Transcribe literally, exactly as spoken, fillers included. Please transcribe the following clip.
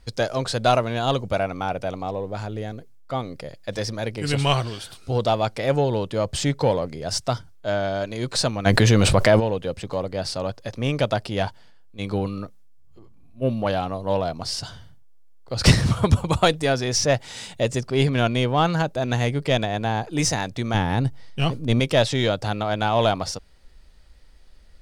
onko se Darwinin alkuperäinen määritelmä ollut vähän liian kankea? Et esimerkiksi hyvin mahdollista. Puhutaan vaikka evoluutiopsykologiasta, öö, niin yksi semmoinen kysymys vaikka evoluutiopsykologiassa on, että, että minkä takia niin kun mummoja on olemassa. Koska pointti on siis se, että sit kun ihminen on niin vanha, että hän ei kykene enää lisääntymään, ja. niin mikä syy on, että hän on enää olemassa.